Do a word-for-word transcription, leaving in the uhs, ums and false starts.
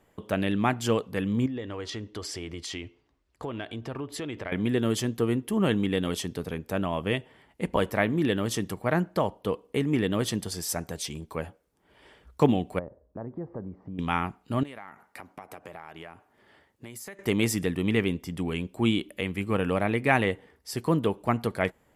nel maggio del millenovecentosedici, con interruzioni tra il millenovecentoventuno e il millenovecentotrentanove e poi tra il millenovecentoquarantotto e il millenovecentosessantacinque. Comunque, la richiesta di Sima non era campata per aria. Nei sette mesi del duemilaventidue in cui è in vigore l'ora legale, secondo quanto calcolato